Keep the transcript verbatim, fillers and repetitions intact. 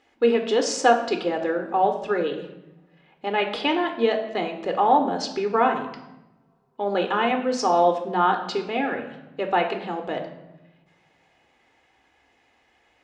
We have just supped together, all three, and I cannot yet think that all must be right. Only I am resolved not to marry, if I can help it.